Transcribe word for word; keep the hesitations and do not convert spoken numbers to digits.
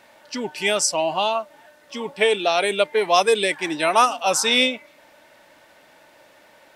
झूठियां सौहां झूठे लारे लपे वादे लेके नहीं जाना। असीं